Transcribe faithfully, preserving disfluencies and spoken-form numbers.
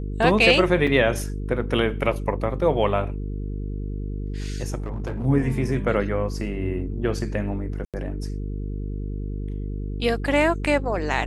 ¿Tú qué Ok. preferirías? ¿Tele- ¿Teletransportarte o volar? Esa pregunta es muy difícil, pero Mm, yo sí, yo sí tengo mi preferencia. yo creo que volar.